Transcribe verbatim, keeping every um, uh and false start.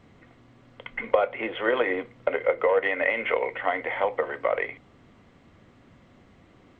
but he's really a, a guardian angel trying to help everybody.